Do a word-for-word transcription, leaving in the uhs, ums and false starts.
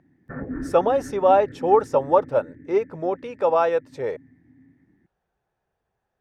સમય સિવાય છોડ સંવર્ધન એક મોટી કવાયત છે.